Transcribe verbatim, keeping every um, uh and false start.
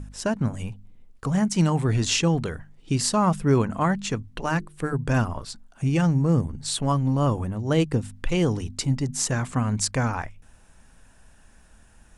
Suddenly, glancing over his shoulder, he saw through an arch of black fir boughs a young moon swung low in a lake of palely tinted saffron sky.